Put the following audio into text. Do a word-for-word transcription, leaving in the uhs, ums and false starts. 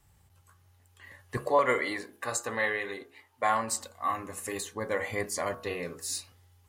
The quarter is customarily bounced on the face whether heads or tails.